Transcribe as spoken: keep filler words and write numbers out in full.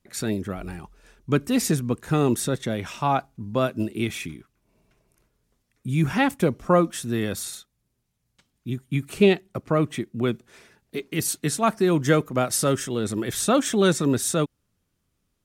vaccines right now. But this has become such a hot button issue. You have to approach this. You you can't approach it with. It's it's like the old joke about socialism. If socialism is so